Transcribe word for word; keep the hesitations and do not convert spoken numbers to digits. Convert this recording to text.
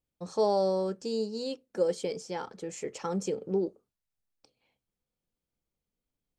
然后第一个选项就是长颈鹿。